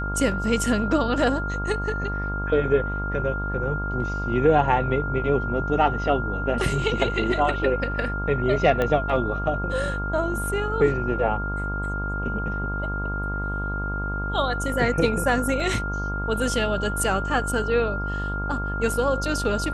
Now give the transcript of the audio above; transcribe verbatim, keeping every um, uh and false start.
减肥成功了。对对，可能可能补习的还没没有什么多大的效果，但是减肥倒是很明显的效果。好笑，会是这样。我其实还挺伤心，因为我之前我的脚踏车就啊，有时候就除了去